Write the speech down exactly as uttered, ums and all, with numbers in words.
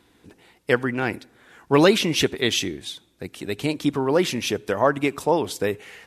every night. Relationship issues. They they can't keep a relationship. They're hard to get close. They